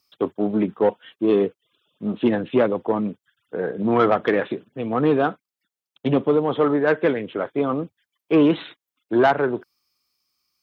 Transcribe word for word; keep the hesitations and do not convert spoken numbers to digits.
público eh, financiado con eh, nueva creación de moneda. Y no podemos olvidar que la inflación es la reducción